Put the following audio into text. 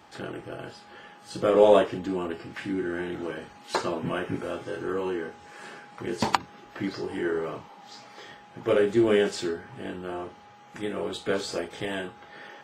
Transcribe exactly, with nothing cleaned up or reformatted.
kind of guys. It's about all I can do on a computer anyway. I was telling Mike about that earlier. We had some people here, uh, but I do answer, and uh, you know, as best I can.